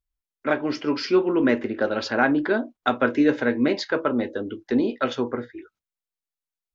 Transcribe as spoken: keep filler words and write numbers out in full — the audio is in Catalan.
Reconstrucció volumètrica de la ceràmica a partir de fragments que permeten d'obtenir el seu perfil.